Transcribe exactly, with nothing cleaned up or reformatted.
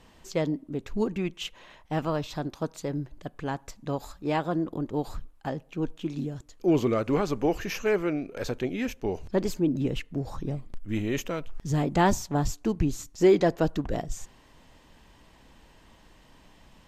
Mit Hurdeutsch, aber ich habe trotzdem das Blatt doch Jahren und auch altjut gelehrt. Ursula, du hast ein Buch geschrieben, es hat ein Irrspruch. Das ist mein Irrspruch, ja. Wie heißt das? Sei das, was du bist. Sei das, was du bist.